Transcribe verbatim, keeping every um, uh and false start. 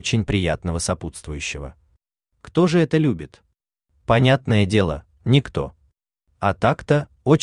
очень приятного сопутствующего. Кто же это любит? Понятное дело, никто. А так-то очень